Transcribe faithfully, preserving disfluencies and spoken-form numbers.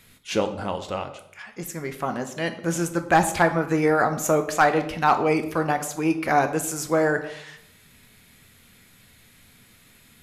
Shelton Howells Dodge. It's going to be fun, isn't it? This is the best time of the year. I'm so excited. Cannot wait for next week. Uh, this is where